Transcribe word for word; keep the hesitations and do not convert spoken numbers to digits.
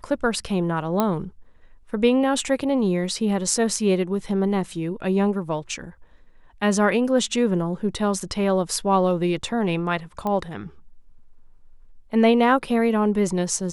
Clippers came not alone, for being now stricken in years he had associated with him a nephew, a younger Vulture, as our English Juvenal who tells the tale of Swallow the attorney might have called him. And they now carried on business as